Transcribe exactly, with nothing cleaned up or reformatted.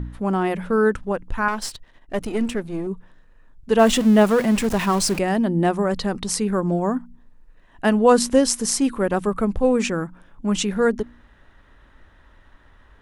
when I had heard what passed at the interview, that I should never enter the house again and never attempt to see her more? And was this the secret of her composure when she heard the